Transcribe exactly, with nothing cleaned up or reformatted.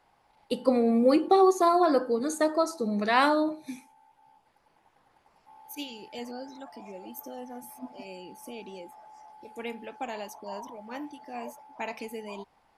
y como muy pausado a lo que uno está acostumbrado. Sí, eso es lo que yo he visto de esas eh, series, que por ejemplo para las cosas románticas, para que se dé